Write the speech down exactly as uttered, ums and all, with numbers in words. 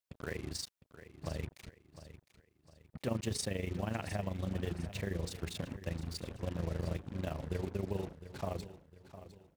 phrase, like, like, like, don't just say, why not have unlimited materials for certain things, like limb or whatever. Like, no, there, there will cause, there cause